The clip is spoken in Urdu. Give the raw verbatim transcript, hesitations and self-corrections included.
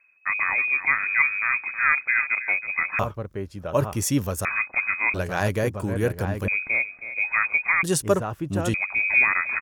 پر پیچیدہ اور کسی وضاحت لگائے گئے کوریئر کمپنی جس پر مجھے